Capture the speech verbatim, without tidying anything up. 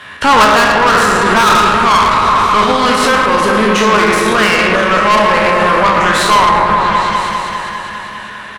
However, that horse is devout and calm. The holy circles of new joy explain they were all making their wonder song.